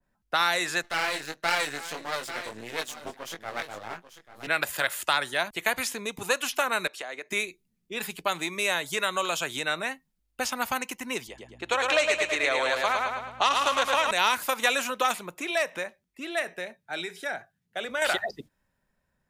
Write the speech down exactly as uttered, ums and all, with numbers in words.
Τάιζε, τάιζε, τάιζε τις ομάδες εκατομμύρια, τους μπούκωσε καλά-καλά. Γίνανε θρεφτάρια και κάποια στιγμή που δεν τους στάνανε πια, γιατί ήρθε και η πανδημία, γίνανε όλα όσα γίνανε, πέσαν να φάνε και την ίδια. Yeah. Και τώρα κλαίει και τη UEFA. Αχ, θα με φάνε, αχ, θα διαλύσουν το άθλημα. Τι λέτε, τι λέτε, αλήθεια. Καλημέρα.